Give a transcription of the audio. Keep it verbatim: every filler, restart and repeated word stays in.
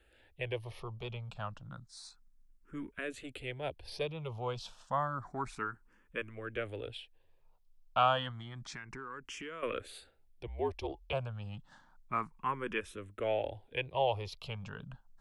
and of a forbidding countenance, who, as he came up, said in a voice far hoarser and more devilish, I am the enchanter Archialus, the mortal enemy of Amadis of Gaul and all his kindred.